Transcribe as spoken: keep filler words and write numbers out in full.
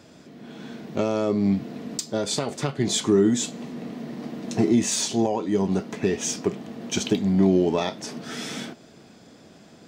um, uh, self-tapping screws. It is slightly on the piss, but just ignore that.